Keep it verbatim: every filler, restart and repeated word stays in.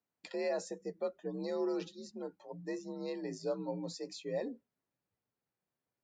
créé à cette époque le néologisme pour désigner les hommes homosexuels.